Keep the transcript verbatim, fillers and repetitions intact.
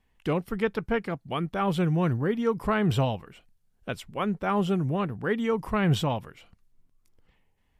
Don't forget to pick up one thousand one Radio Crime Solvers. That's one thousand one Radio Crime Solvers.